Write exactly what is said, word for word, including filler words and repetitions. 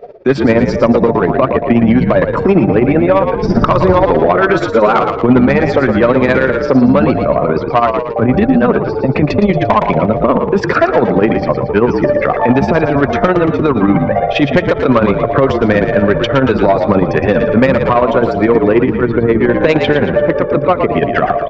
This man stumbled over a bucket being used by a cleaning lady in the office, causing all the water to spill out. When the man started yelling at her, some money fell out of his pocket, but he didn't notice and continued talking on the phone. This kind old lady saw the bills he had dropped and decided to return them to the rude man. She picked up the money, approached the man, and returned his lost money to him. The man apologized to the old lady for his behavior, thanked her, and picked up the bucket he had dropped.